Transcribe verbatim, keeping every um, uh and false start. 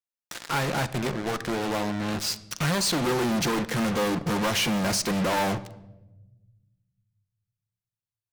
I, I think it worked really well in this. I also really enjoyed kind of the, the Russian nesting doll